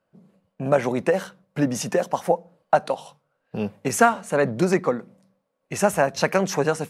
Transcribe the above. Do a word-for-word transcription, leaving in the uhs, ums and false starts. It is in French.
majoritaire, plébiscitaire parfois, à tort. Mmh. Et ça, ça va être deux écoles. Et ça, c'est à chacun de choisir sa